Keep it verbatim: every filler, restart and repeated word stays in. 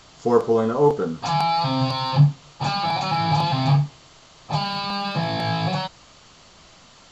four pulling to open.